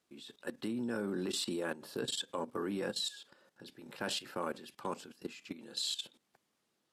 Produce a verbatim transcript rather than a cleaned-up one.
Adenolisianthus arboreus has been classified as part of this genus.